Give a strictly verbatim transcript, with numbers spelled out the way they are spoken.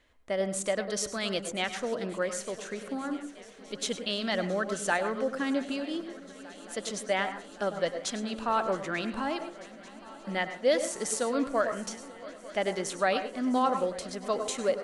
that instead of displaying its natural and graceful tree form, it should aim at a more desirable kind of beauty, such as that of the chimney pot or drain pipe, and that this is so important that it is right and laudable to devote to it